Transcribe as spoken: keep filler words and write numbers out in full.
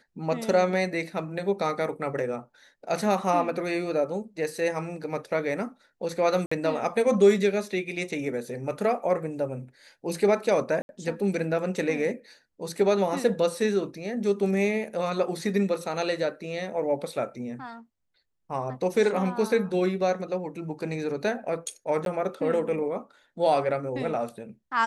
मथुरा हम्म। में देख अपने को कहाँ कहाँ रुकना पड़ेगा। अच्छा हाँ, मैं हम्म। तेरे को ये भी बता दूं, जैसे हम मथुरा गए ना, उसके बाद हम वृंदावन, हम्म। अपने को दो ही जगह स्टे के लिए चाहिए वैसे, मथुरा और वृंदावन। उसके बाद क्या होता है, अच्छा। जब तुम वृंदावन चले हम्म। गए, उसके बाद वहां से हम्म। बसेज होती हैं जो तुम्हें अ, मतलब उसी दिन बरसाना ले जाती हैं और वापस लाती हैं। हाँ। हाँ, तो फिर अच्छा। हमको सिर्फ दो ही बार मतलब होटल बुक करने की जरूरत है, और और जो हमारा थर्ड होटल हम्म। होगा वो आगरा में होगा हम्म। लास्ट दिन।